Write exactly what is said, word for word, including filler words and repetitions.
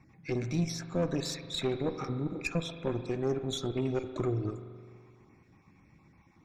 El disco decepcionó a muchos por tener un sonido crudo.